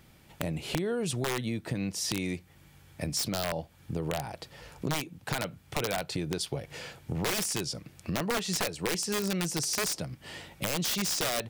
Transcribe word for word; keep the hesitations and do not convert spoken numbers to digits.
And here's where you can see and smell the rat. Let me kind of put it out to you this way. Racism. Remember what she says. Racism is a system. And she said